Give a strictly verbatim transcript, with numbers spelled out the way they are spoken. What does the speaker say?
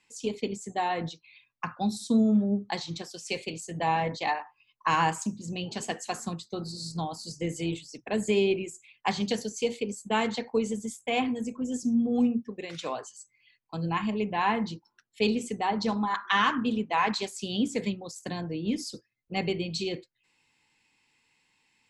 associa felicidade a consumo, a gente associa felicidade a, a simplesmente a satisfação de todos os nossos desejos e prazeres, a gente associa felicidade a coisas externas e coisas muito grandiosas, quando na realidade felicidade é uma habilidade, e a ciência vem mostrando isso, né, Benedito?